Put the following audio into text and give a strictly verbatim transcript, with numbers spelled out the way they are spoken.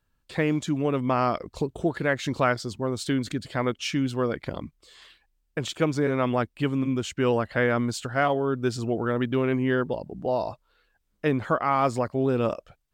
came to one of my core connection classes where the students get to kind of choose where they come. And she comes in and I'm like giving them the spiel, like, hey, I'm Mister Howard. This is what we're going to be doing in here, blah, blah, blah. And her eyes like lit up.